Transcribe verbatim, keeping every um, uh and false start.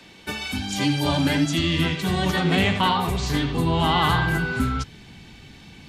请我们记住这美好时光。